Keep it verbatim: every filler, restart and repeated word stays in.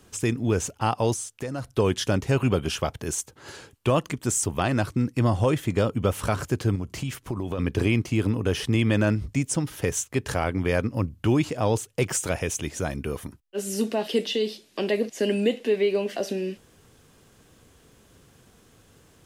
aus den U S A aus, der nach Deutschland herübergeschwappt ist. Dort gibt es zu Weihnachten immer häufiger überfrachtete Motivpullover mit Rentieren oder Schneemännern, die zum Fest getragen werden und durchaus extra hässlich sein dürfen. Das ist super kitschig und da gibt es so eine Mitbewegung aus dem